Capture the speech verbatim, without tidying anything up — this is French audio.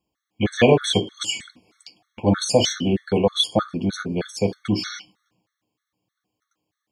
Le dialogue se poursuit. Pour ne s'achever que lorsqu'un des deux adversaires touche.